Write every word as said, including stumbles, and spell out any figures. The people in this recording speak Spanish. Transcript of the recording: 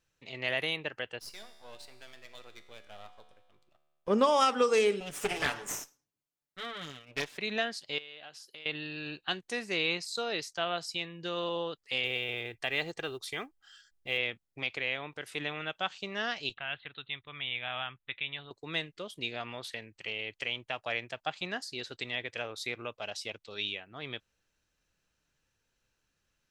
¿En el área de interpretación o simplemente en otro tipo de trabajo, por ejemplo? O no, hablo del freelance. Mm, de freelance, eh, as- el, antes de eso estaba haciendo eh, tareas de traducción. Eh, me creé un perfil en una página y cada cierto tiempo me llegaban pequeños documentos, digamos entre treinta o cuarenta páginas, y eso tenía que traducirlo para cierto día, ¿no? Y me